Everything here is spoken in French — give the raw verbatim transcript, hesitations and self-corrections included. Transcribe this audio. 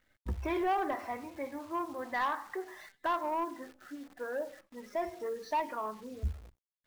Dès lors, la famille des nouveaux monarques, parents depuis peu, ne cesse de s'agrandir.